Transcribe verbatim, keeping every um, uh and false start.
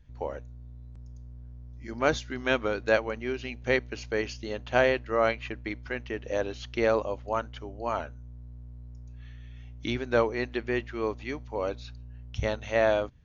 port. You must remember that when using Paperspace, the entire drawing should be printed at a scale of one to one. Even though individual viewports can have